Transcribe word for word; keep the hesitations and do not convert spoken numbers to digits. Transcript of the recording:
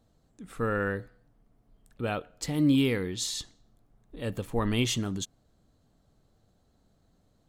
for about ten years at the formation of the